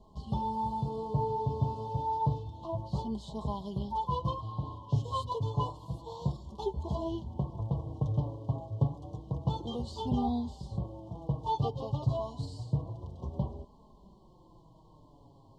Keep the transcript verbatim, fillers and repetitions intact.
Ce ne sera rien, juste pour faire du bruit. Le silence est atroce.